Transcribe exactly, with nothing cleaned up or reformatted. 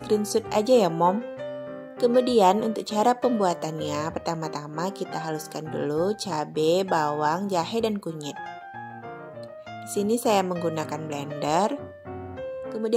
screenshot aja ya Mom. Kemudian untuk cara pembuatannya, pertama-tama kita haluskan dulu cabai, bawang, jahe, dan kunyit. Di sini saya menggunakan blender. Kemudian